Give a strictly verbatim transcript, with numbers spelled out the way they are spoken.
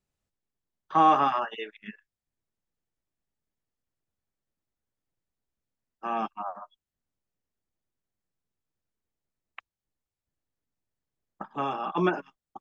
हाँ हाँ हाँ, ये भी है। हाँ हाँ हाँ हाँ, अब मैं